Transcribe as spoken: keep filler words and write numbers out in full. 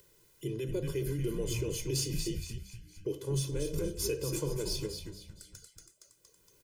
Il n'est pas prévu de mention spécifique pour transmettre cette information.